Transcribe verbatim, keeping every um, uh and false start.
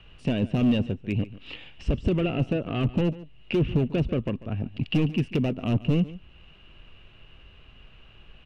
सामने आ सकती है। सबसे बड़ा असर आंखों के फोकस पर पड़ता है, क्योंकि इसके बाद आंखें